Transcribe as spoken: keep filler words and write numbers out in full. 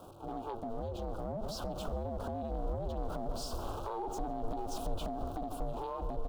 Then we have the region groups, which we're creating region groups. Uh, it's going to be a base feature, but if we have